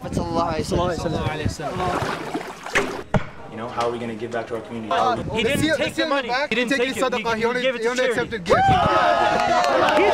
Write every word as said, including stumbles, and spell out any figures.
You know, how are we going to give back to our community? Uh, he didn't take the money. He didn't take it. He gave it to charity.